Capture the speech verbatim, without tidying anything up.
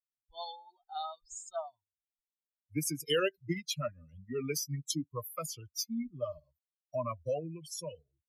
bowl of soul. This is Eric B. Turner, and you're listening to Professor T. Love on A Bowl of Soul